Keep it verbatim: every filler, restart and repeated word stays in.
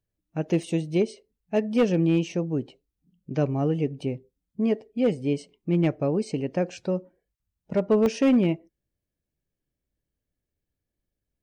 А ты все здесь? А где же мне еще быть? Да мало ли где. Нет, я здесь. Меня повысили, так что... Про повышение...